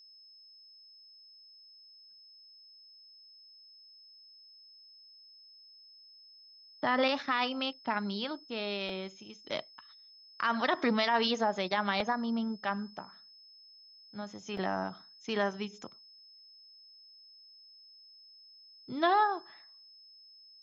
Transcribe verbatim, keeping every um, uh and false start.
Sale Jaime Camil, que sí, se- Amor a primera vista se llama. Esa a mí me encanta. No sé si la, si la has visto. No.